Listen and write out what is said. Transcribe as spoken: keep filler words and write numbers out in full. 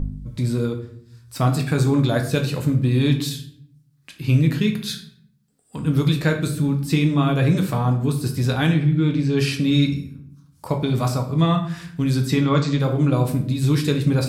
diese zwanzig Personen gleichzeitig auf dem Bild hingekriegt und in Wirklichkeit bist du zehnmal dahin gefahren, wusstest, diese eine Hügel, diese Schneekoppel, was auch immer und diese zehn Leute, die da rumlaufen, die, so stelle ich mir das